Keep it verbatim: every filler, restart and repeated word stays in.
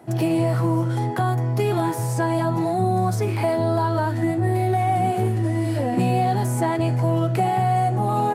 Kiehuu kattilassa ja muusi hellalla hymyilee. Mielessäni kulkee